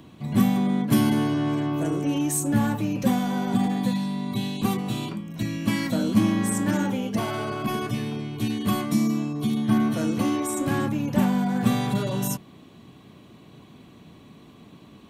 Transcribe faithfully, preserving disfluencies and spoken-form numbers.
Feliz Navidad, Feliz Navidad, Feliz Navidad.